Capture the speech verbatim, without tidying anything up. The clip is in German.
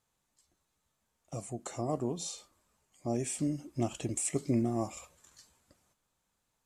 Avocados reifen nach dem Pflücken nach.